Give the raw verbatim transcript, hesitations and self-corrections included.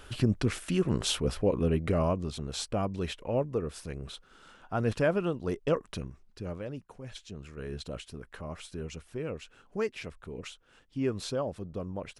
interference with what they regard as an established order of things, and it evidently irked him to have any questions raised as to the Carstairs affairs, which, of course, he himself had done much